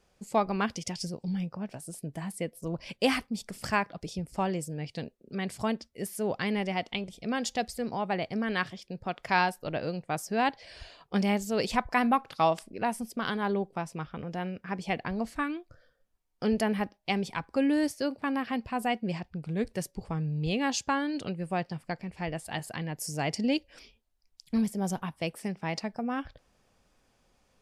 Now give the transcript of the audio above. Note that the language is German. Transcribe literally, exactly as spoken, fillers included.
vorgemacht. Ich dachte so, oh mein Gott, was ist denn das jetzt so? Er hat mich gefragt, ob ich ihm vorlesen möchte. Und mein Freund ist so einer, der hat eigentlich immer ein Stöpsel im Ohr, weil er immer Nachrichten-Podcast oder irgendwas hört. Und er hat so, ich habe keinen Bock drauf. Lass uns mal analog was machen. Und dann habe ich halt angefangen. Und dann hat er mich abgelöst irgendwann nach ein paar Seiten. Wir hatten Glück. Das Buch war mega spannend. Und wir wollten auf gar keinen Fall, dass alles einer zur Seite legt. Und wir haben es immer so abwechselnd weitergemacht.